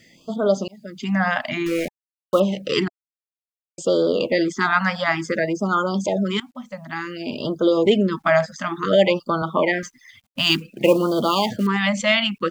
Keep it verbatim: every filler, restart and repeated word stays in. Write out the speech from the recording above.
Las relaciones con China, eh, pues eh, se realizaban allá y se realizan ahora en Estados Unidos, pues tendrán eh, empleo digno para sus trabajadores con las horas eh, remuneradas como deben ser y pues